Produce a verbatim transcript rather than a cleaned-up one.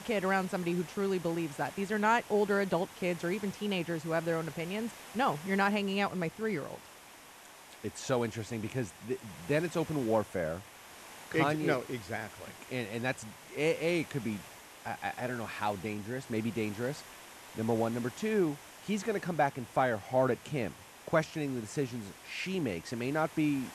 kid around somebody who truly believes that. These are not older adult kids or even teenagers who have their own opinions. No, you're not hanging out with my three-year-old. It's so interesting because th- then it's open warfare. Kanye, Ex- no, exactly. And, and that's, A, A, it could be, I, I don't know how dangerous, maybe dangerous. Number one. Number two, he's going to come back and fire hard at Kim, questioning the decisions she makes. It may not be